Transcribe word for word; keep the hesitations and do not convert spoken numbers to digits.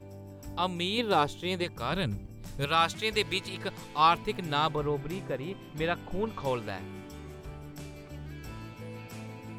अमीर राश्ट्रें दे कारण राश्ट्रें दे बिच्च इक आर्थिक नाबरोबरी करी मेरा खून खौलदा ऐ।